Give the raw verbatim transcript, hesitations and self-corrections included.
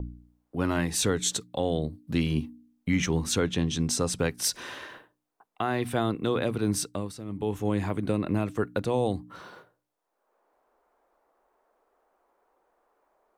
when I searched all the usual search engine suspects, I found no evidence of Simon Beaufoy having done an advert at all.